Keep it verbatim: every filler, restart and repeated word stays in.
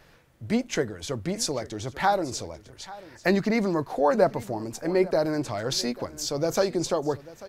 beat triggers or beat selectors or pattern selectors. And you can even record that performance and make that an entire sequence. So that's how you can start working.